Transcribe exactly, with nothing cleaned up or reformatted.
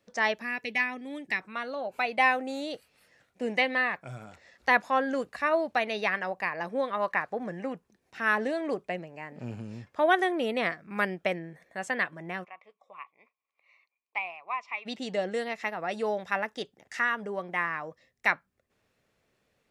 ใจพาไปดาวนู่นกลับมาโลกไปดาวนี้ตื่นเต้นมากแต่พอหลุดเข้าไปในยานอวกาศแล้วห่วงอวกาศปุ๊บเหมือนหลุดพาเรื่องหลุดไปเหมือนกันเพราะว่าเรื่องนี้เนี่ยมันเป็นลักษณะเหมือนแนวระทึกขวัญแต่ว่าใช้วิธีเดินเรื่องคล้ายๆกับว่าโยงภารกิจข้ามดวงดาวกับ